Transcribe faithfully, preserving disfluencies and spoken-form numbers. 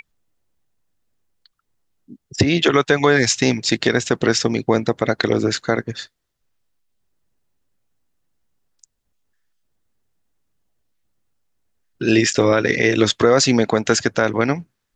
Sí, yo lo tengo en Steam. Si quieres te presto mi cuenta para que los descargues. Listo, dale. Eh, los pruebas y me cuentas qué tal. Bueno.